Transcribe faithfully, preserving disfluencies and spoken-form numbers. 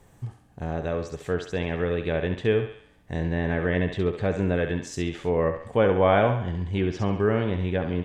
Uh, that was the first thing I really got into. And then I ran into a cousin that I didn't see for quite a while, and he was homebrewing, and he got me